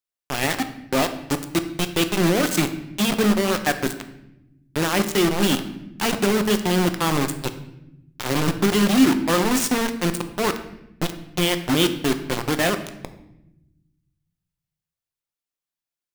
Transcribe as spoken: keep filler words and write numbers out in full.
plan, well, we'll be taking more seats, even more episodes. And I say we, I don't just mean the Commons team. I'm including you, our listeners and supporters. We can't make this show without you.